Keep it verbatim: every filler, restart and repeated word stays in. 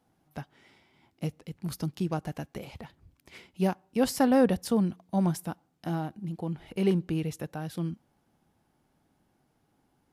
että et, et musta on kiva tätä tehdä. Ja jos sä löydät sun omasta ää, niin kun elinpiiristä tai sun